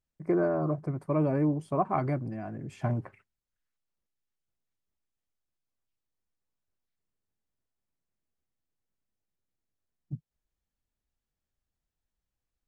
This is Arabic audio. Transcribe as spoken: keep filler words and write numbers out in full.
كده رحت متفرج عليه والصراحة عجبني يعني مش هنكر.